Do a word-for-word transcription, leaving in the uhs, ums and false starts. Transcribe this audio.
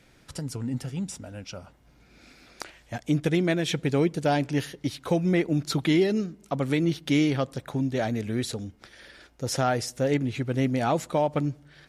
Was ist denn so ein Interimsmanager? Ja, Interimmanager bedeutet eigentlich, ich komme, um zu gehen, aber wenn ich gehe, hat der Kunde eine Lösung. Das heißt, eben, ich übernehme Aufgaben,